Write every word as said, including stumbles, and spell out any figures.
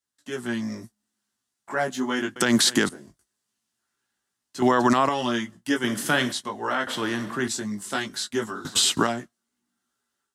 giving graduated Thanksgiving, to where we're not only giving thanks, but we're actually increasing thanksgivers, right?